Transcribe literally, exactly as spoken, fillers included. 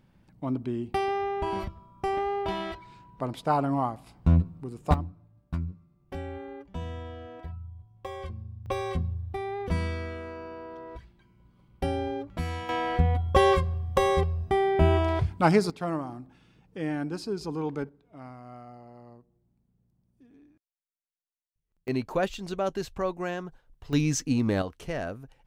on the B. But I'm starting off with a thumb. Now here's a turnaround, and this is a little bit... Uh... Any questions about this program? Please email Kev